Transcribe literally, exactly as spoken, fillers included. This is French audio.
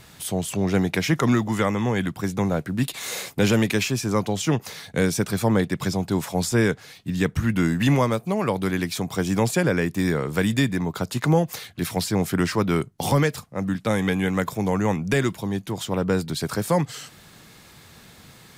s'en sont jamais cachés, comme le gouvernement et le président de la République n'a jamais caché ses intentions. Euh, cette réforme a été présentée aux Français il y a plus de huit mois maintenant, lors de l'élection présidentielle. Elle a été euh, validée démocratiquement. Les Français ont fait le choix de remettre un bulletin Emmanuel Macron dans l'urne dès le premier tour sur la base de cette réforme.